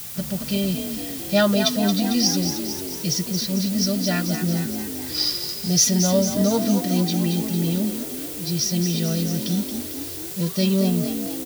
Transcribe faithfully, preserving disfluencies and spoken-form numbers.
porque realmente foi um divisor. Esse curso foi um divisor de águas, né? Nesse novo, novo empreendimento meu de semijoias aqui. Eu tenho